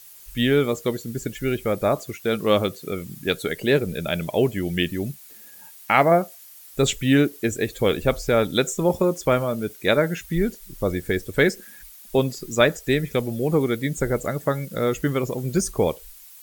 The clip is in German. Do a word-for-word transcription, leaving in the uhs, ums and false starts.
Spiel, was, glaube ich, so ein bisschen schwierig war darzustellen oder halt äh, ja zu erklären in einem Audiomedium. Aber das Spiel ist echt toll. Ich habe es ja letzte Woche zweimal mit Gerda gespielt, quasi Face-to-Face. Und seitdem, ich glaube Montag oder Dienstag hat es angefangen, äh, spielen wir das auf dem Discord.